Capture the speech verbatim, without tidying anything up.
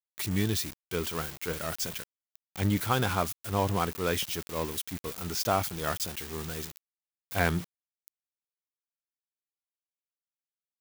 community built around Drogheda Arts Centre. And you kind of have an automatic relationship with all those people and the staff in the Arts Centre who are amazing. Um,